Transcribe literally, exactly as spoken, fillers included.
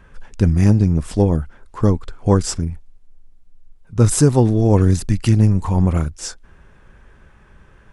demanding the floor, croaked hoarsely. "The Civil War is beginning, comrades."